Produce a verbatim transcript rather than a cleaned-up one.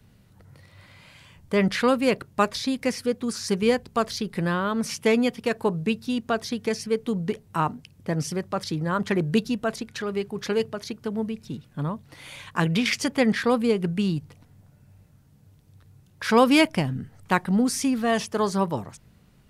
Ten člověk patří ke světu, svět patří k nám, stejně tak jako bytí patří ke světu by, a ten svět patří k nám, čili bytí patří k člověku, člověk patří k tomu bytí. Ano? A když chce ten člověk být člověkem, tak musí vést rozhovor.